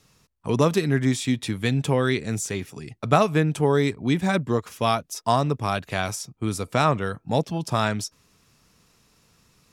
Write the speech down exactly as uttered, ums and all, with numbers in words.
I would love to introduce you to Vintory and Safely. About Vintory, we've had Brooke Flotz on the podcast, who is a founder, multiple times.